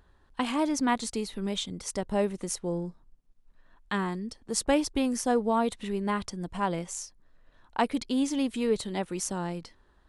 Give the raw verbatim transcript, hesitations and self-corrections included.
I had His Majesty's permission to step over this wall, and, the space being so wide between that and the palace, I could easily view it on every side.